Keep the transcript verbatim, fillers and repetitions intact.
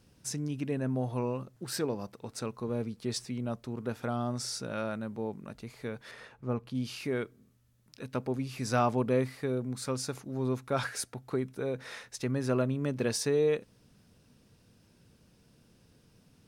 si nikdy nemohl usilovat o celkové vítězství na Tour de France nebo na těch velkých etapových závodech. Musel se v úvozovkách spokojit s těmi zelenými dresy.